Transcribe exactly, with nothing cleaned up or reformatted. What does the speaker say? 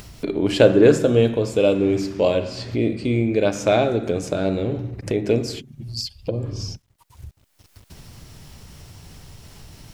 O xadrez também é considerado um esporte. Que, que engraçado pensar, não? Tem tantos tipos de esportes.